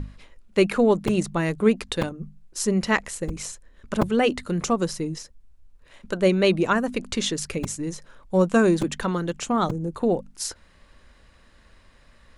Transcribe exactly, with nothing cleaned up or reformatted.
They called these by a Greek term, syntaxes, but of late controversies. But they may be either fictitious cases or those which come under trial in the courts.